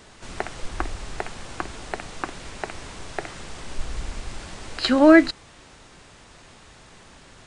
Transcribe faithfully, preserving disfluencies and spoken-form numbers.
George